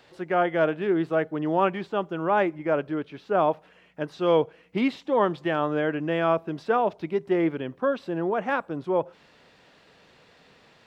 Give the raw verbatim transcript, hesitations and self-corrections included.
What's the guy got to do? He's like, when you want to do something right, you got to do it yourself. And so he storms down there to Naioth himself to get David in person. And what happens? Well,